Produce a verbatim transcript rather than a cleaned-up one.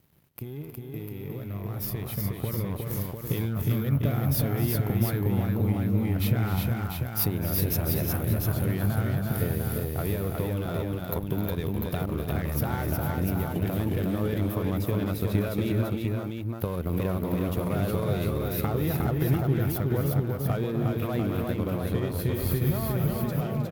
que, eh, bueno, hace, yo me acuerdo, en los noventa se veía como algo muy, muy allá. Sí, no se sabía nada, no se sabía nada. Eh, había toda una costumbre de ocultarlo, la familia, justamente al no ver información en la sociedad misma, todos lo miraban como mucho raro. Había películas, ¿se acuerdan? Había el Rayman, ¿te acuerdas? Sí, sí, sí.